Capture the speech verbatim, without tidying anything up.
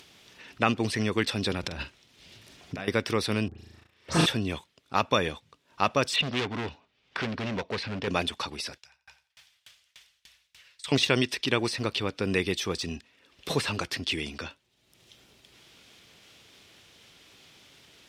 남동생역을 전전하다 나이가 들어서는 삼촌역, 아빠역, 아빠 친구역으로 근근히 먹고 사는데 만족하고 있었다. 성실함이 특기라고 생각해왔던 내게 주어진 포상 같은 기회인가?